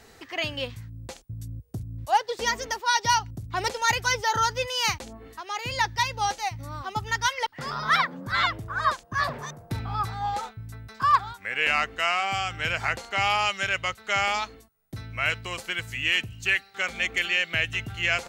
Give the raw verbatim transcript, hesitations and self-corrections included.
करेंगे। ओए तुम यहाँ से दफा आ जाओ, हमें तुम्हारी कोई जरूरत ही नहीं है, हमारे लिए लक्का ही बहुत है। हाँ। हम अपना काम लग... मेरे आका, मेरे हक्का, मेरे बक्का, मैं तो सिर्फ ये चेक करने के लिए मैजिक किया था